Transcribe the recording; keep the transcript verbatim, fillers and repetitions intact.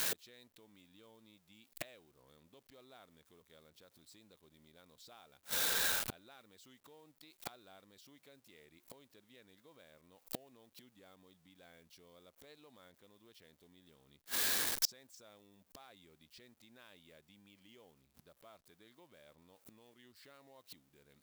cento milioni di euro. È un doppio allarme quello che ha lanciato il sindaco di Milano Sala. Allarme sui conti, allarme sui cantieri. O interviene il governo o non chiudiamo il bilancio. All'appello mancano duecento milioni. Senza un paio di centinaia di milioni da parte del governo non riusciamo a chiudere.